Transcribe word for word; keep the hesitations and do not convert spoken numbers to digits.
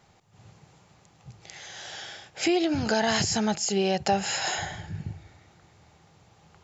фильм гора самоцветов